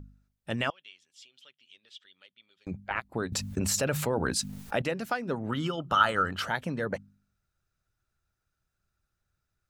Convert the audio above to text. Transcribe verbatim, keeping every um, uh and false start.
And nowadays, it seems like the industry might be moving backwards instead of forwards, identifying the real buyer and tracking their behavior.